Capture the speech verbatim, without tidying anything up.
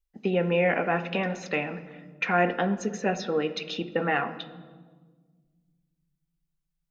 The Emir of Afghanistan tried unsuccessfully to keep them out.